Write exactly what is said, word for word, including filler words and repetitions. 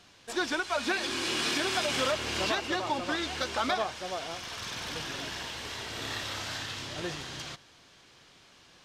Parce que je n'ai pas, je, je n'ai pas les oreilles. J'ai bien va, compris que quand même. Ça va, ça va. Hein. Allez-y.